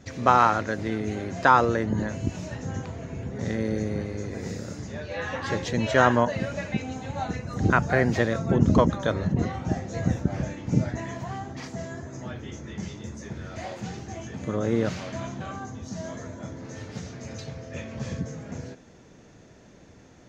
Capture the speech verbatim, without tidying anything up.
bar di Tallinn. E ci accingiamo a prendere un cocktail. Pure io.